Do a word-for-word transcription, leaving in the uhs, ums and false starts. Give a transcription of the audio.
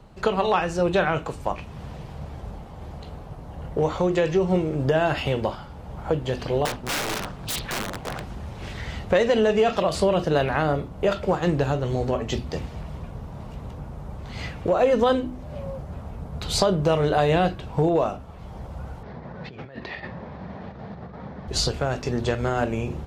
يذكرها الله عز وجل على الكفار. وحججهم داحضة، حجة الله. فإذا الذي يقرأ سورة الأنعام يقوى عند هذا الموضوع جدا. وأيضا تصدر الآيات هو في مدح بصفات الجمال